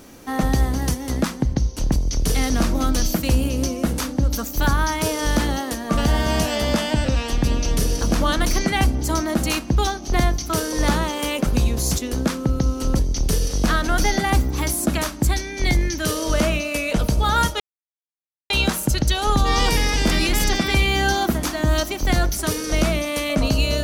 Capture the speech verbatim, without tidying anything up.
And I wanna feel the fire. I wanna connect on a deeper level like we used to. I know that life has gotten in the way of what we used to do. You used to feel the love you felt so many